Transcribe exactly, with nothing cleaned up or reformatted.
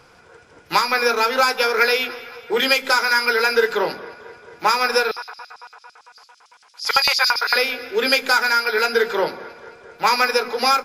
மாமனிதர் ரவிராஜ் அவர்களை உரிமைக்காக நாங்கள் இழந்திருக்கிறோம். மாமனிதர் சிவனேசன் அவர்களை உரிமைக்காக நாங்கள் இழந்திருக்கிறோம். மாமனிதர் குமார்